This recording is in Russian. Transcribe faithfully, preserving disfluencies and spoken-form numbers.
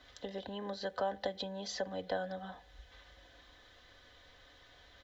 верни музыканта дениса майданова